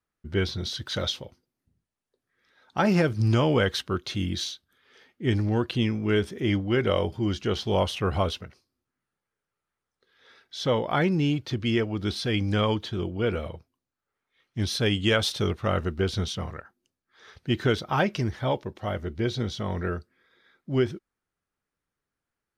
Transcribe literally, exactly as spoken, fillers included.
business successful. I have no expertise in working with a widow who's just lost her husband. So I need to be able to say no to the widow and say yes to the private business owner, because I can help a private business owner with